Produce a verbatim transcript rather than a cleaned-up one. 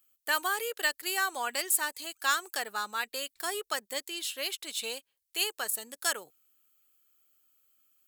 તમારી પ્રક્રિયા મોડેલ સાથે કામ કરવા માટે કઈ પદ્ધતિ શ્રેષ્ઠ છે તે પસંદ કરો.